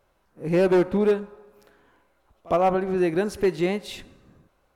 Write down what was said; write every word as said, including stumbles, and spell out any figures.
Reabertura. Palavra livre de grande expediente.